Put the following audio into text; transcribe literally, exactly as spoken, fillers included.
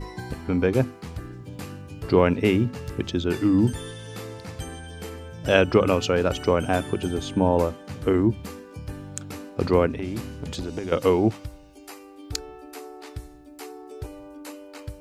make them bigger. Draw an E, which is a U. Uh, draw, no, sorry, that's draw an F, which is a smaller U. I'll draw an E, which is a bigger O.